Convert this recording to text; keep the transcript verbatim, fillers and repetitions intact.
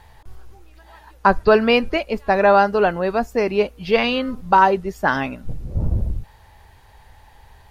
Actualmente está grabando la nueva serie Jane by Design.